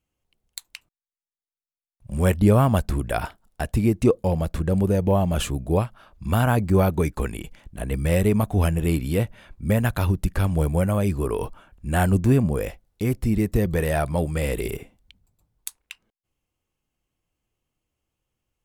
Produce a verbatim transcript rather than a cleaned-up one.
Mwendia wa matunda atigĩtio o matunda mũthemba wa macungwa ma rangi wa ngoikoni na nĩ merĩ makuhanĩrĩirie mena kahuti kamwe mwena wa igũrũ na nuthu ĩmwe ĩtirĩte mbere ya mau merĩ.